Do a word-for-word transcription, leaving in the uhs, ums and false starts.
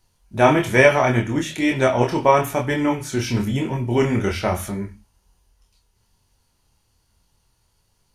Damit wäre eine durchgehende Autobahnverbindung zwischen Wien und Brünn geschaffen.